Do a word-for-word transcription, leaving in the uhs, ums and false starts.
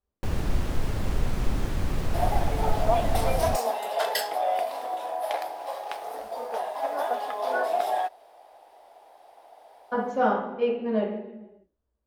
अच्छा, एक मिनट।